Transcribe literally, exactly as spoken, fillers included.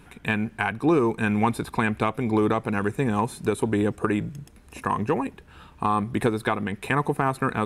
and add glue, and once it's clamped up and glued up and everything else, this will be a pretty strong joint um, because it's got a mechanical fastener as